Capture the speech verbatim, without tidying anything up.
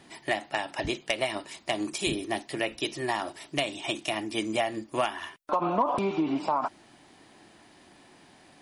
และป่าผลิตไปแล้วดังที่นักธุรกิจลาวได้ให้การยืนยันว่ากำหนดที่ดินสาม